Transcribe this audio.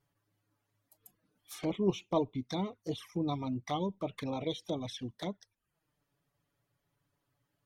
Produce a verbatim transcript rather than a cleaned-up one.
Fer-los palpitar és fonamental perquè la resta de la ciutat